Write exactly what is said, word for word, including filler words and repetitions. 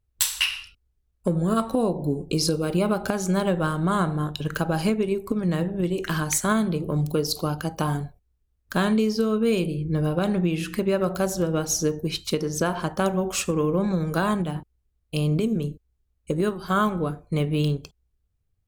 Omwaka ogu izooba ry'abakazi n'aryabamaama rikabaho ebiro ikumi na bibiri aha Sande omu kwezi kwa kataano, kandi izooba eri nibaba nibaijuka ebi abakazi babaasize kuhikiriza hatariho kushoroora omu nganda, endimi, eby'obuhangwa n'ebindi.